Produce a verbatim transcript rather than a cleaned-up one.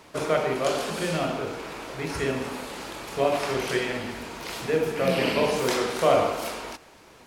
Kārtībā apstiprināta visiem klātsošajiem deputātiem balsojot par.